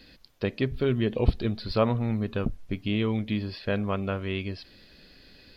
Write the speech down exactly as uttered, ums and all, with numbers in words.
Der Gipfel wird oft im Zusammenhang mit der Begehung dieses Fernwanderweges